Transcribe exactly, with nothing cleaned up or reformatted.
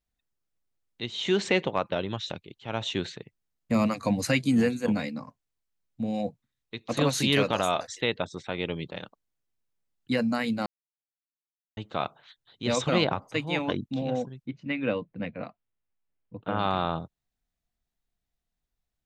え、修正とかってありましたっけ？キャラ修正。いや、なんかもう最近全然モンスト。ないな。もえ、う、強すぎ新しいキャラるから出すだけ。ステータス下げるみたいな。いや、ないな。ないか。いいや、や、わからん。それあった最近お方がいい気がする。もう一年ぐらい追ってないから、わからんけど。ああ、